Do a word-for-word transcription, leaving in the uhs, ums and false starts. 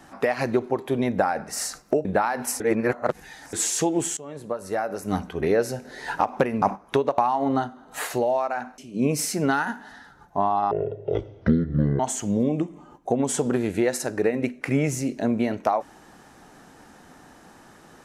terra de oportunidades, oportunidades, soluções baseadas na natureza, aprender toda a fauna, flora e ensinar uh, o nosso mundo como sobreviver a essa grande crise ambiental.